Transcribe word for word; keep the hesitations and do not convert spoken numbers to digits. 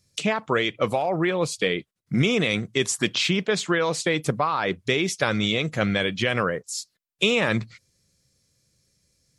cap rate of all real estate, meaning it's the cheapest real estate to buy based on the income that it generates. And